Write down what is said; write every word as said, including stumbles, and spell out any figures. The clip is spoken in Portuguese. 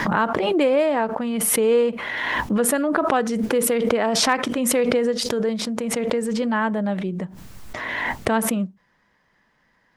a aprender, a conhecer. Você nunca pode ter certeza, achar que tem certeza de tudo. A gente não tem certeza de nada na vida. Então, assim,